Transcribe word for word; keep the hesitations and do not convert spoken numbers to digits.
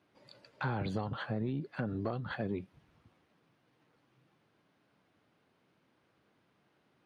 ارزان خری انبان خری